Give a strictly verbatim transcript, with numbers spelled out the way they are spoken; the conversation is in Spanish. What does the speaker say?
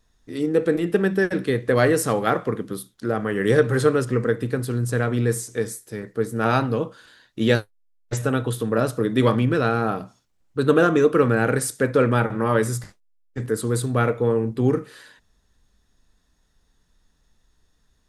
Independientemente del que te vayas a ahogar, porque pues la mayoría de personas que lo practican suelen ser hábiles, este, pues nadando y ya están acostumbradas, porque digo, a mí me da, pues no me da miedo, pero me da respeto al mar, ¿no? A veces que te subes un barco, un tour